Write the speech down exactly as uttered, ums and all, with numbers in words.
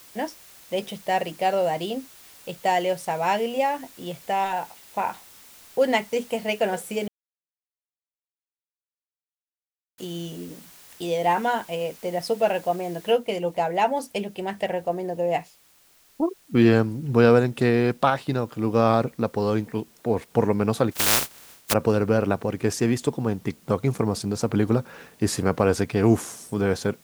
De hecho está Ricardo Darín, está Leo Sabaglia y está fa, una actriz que es reconocida y, y de drama, eh, te la súper recomiendo. Creo que de lo que hablamos es lo que más te recomiendo que veas. Bien, voy a ver en qué página o qué lugar la puedo inclu- por, por lo menos alquilar para poder verla, porque sí he visto como en TikTok información de esa película y sí me parece que, uff, debe ser